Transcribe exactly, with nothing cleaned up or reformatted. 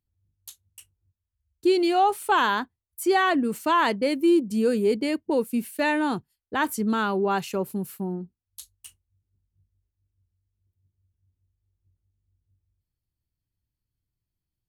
Kí ni ó fà á tí àlùfáà David Oyedepo fi fẹ́ràn láti máa wọ aṣọ funfun?